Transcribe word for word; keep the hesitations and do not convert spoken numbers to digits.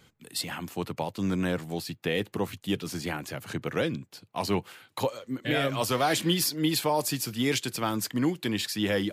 sie haben von der Badener Nervosität profitiert, also sie haben sie einfach überrannt. Also, ja. also weisst, mein, mein Fazit zu so die ersten zwanzig Minuten war, hey,